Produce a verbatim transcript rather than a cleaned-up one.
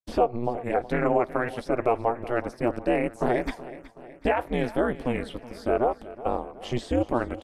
Some, yeah, do you know what Faracia said about Martin trying to steal the dates? Right. Daphne is very pleased with the setup. Um, she's super into